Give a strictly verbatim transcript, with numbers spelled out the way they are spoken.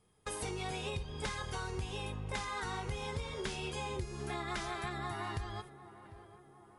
Señorita bonita, I really need it now.